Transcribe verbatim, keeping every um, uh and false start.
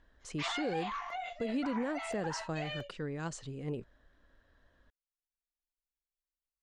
He should, but he did not satisfy her curiosity any